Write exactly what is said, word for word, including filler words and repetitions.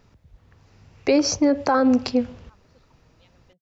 песня танки